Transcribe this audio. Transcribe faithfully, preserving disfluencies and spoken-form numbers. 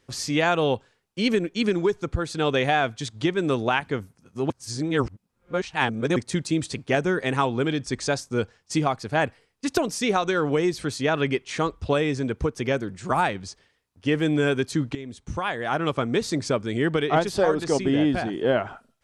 Seattle, even even with the personnel they have, just given the lack of the two teams together and how limited success the Seahawks have had, just don't see how there are ways for Seattle to get chunk plays and to put together drives, given the the two games prior. I don't know if I'm missing something here, but it, it's just hard to see that path. I'd say it was going to be easy, yeah.